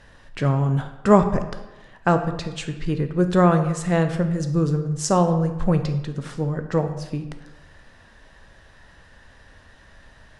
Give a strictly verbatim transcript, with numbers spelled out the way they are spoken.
"John, drop it," Alpátych repeated, withdrawing his hand from his bosom and solemnly pointing to the floor at Dron's feet.